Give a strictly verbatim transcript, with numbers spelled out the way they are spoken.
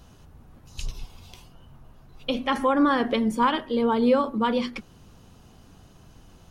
Esta forma de pensar le valió varias críticas.